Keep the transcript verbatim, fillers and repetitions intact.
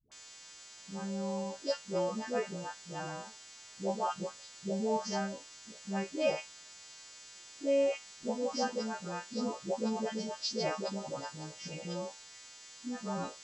で、お坊さんってなんか、そのお友達のちっちゃい男の子だったんですけど、なんか、